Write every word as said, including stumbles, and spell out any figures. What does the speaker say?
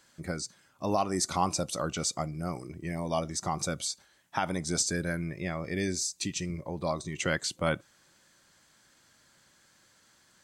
because a lot of these concepts are just unknown. You know, a lot of these concepts haven't existed, and, you know, it is teaching old dogs new tricks, but